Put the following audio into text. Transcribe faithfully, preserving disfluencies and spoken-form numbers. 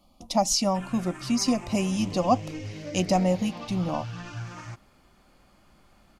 L'exploitation couvre plusieurs pays d'Europe et d'Amérique du Nord.